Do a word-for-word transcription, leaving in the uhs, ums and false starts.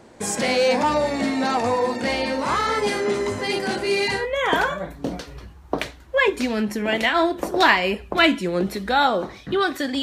Stay home the whole day long and think of you. Now, why do you want to run out? Why? Why do you want to go? You want to leave?